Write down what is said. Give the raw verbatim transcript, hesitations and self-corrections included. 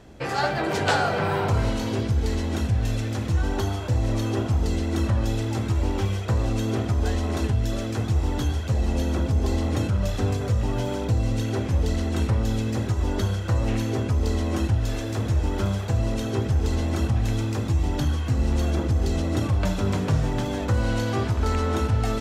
Welcome to Lowe's.